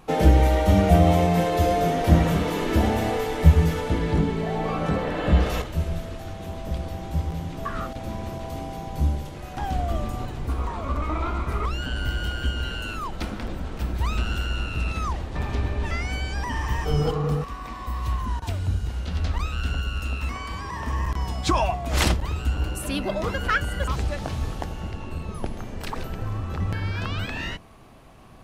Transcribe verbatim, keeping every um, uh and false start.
See what all the fast